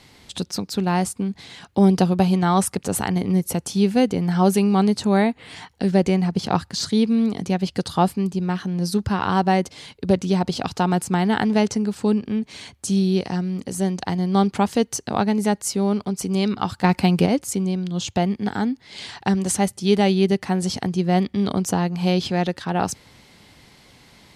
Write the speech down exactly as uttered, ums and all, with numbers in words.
Unterstützung zu leisten. Und darüber hinaus gibt es eine Initiative, den Housing Monitor, über den habe ich auch geschrieben, die habe ich getroffen, die machen eine super Arbeit, über die habe ich auch damals meine Anwältin gefunden. Die ähm, sind eine Non-Profit-Organisation und sie nehmen auch gar kein Geld, sie nehmen nur Spenden an. Ähm, das heißt, jeder, jede kann sich an die wenden und sagen, hey, ich werde gerade aus